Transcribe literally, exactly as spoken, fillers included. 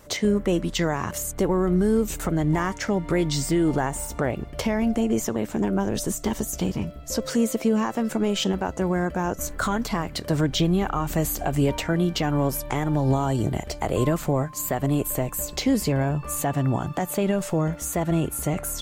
two baby giraffes that were removed from the Natural Bridge Zoo last spring. Tearing babies away from their mothers is devastating. So please, if you have information about their whereabouts, contact the Virginia Office of the Attorney General's Animal Law Unit at eight oh four, seven eight six, two oh seven one. That's eight oh four, seven eight six,